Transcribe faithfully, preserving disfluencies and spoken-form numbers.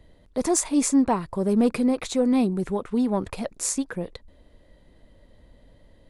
Let us hasten back, or they may connect your name with what we want kept secret."